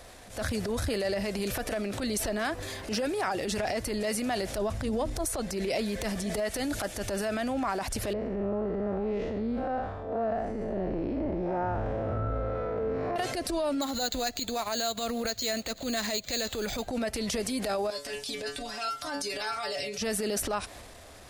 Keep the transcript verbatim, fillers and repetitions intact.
اتخذوا خلال هذه الفترة من كل سنة جميع الإجراءات اللازمة للتوقي والتصدي لأي تهديدات قد تتزامن مع الاحتفالات. حركة النهضة تؤكد على ضرورة أن تكون هيكلة الحكومة الجديدة وتركيبتها قادرة على إنجاز الإصلاح